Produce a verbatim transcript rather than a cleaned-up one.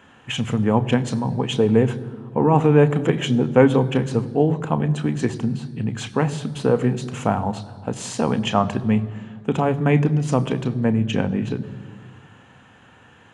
from the objects among which they live, or rather their conviction that those objects have all come into existence in express subservience to fowls has so enchanted me that I have made them the subject of many journeys.